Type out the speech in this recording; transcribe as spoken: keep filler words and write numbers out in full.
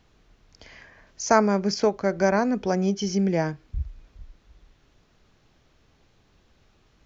самая высокая гора на планете земля